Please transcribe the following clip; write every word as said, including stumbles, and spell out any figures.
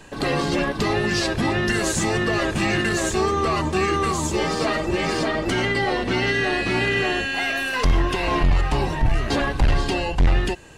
Então escuta isso daqui, isso daqui, isso daqui.